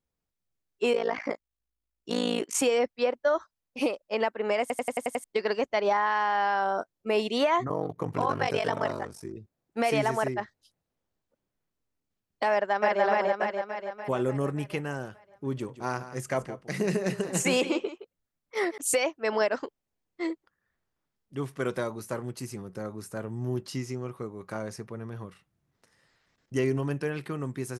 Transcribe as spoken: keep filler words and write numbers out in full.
Y de la y si despierto en la primera yo creo que estaría me iría No, o me completamente haría la muerta. aterrado, sí. Me haría Sí, la sí, sí. muerta. La verdad, me haría la muerta, me haría, me haría, me ¿Cuál haría. honor ni que nada? Huyo. Ah, escapo. Sí. Sí, me muero. Uf, pero te va a gustar muchísimo, te va a gustar muchísimo el juego, cada vez se pone mejor. Y hay un momento en el que uno empieza